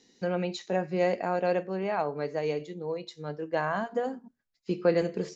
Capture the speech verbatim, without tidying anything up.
normalmente para ver a aurora boreal, mas aí é de noite, madrugada, fico olhando para o